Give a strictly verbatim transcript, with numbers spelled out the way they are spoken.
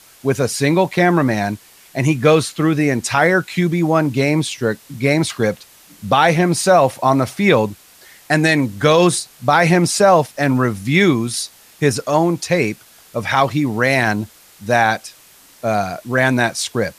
with a single cameraman, and he goes through the entire Q B one game script, game script by himself on the field, and then goes by himself and reviews his own tape of how he ran that uh, ran that script.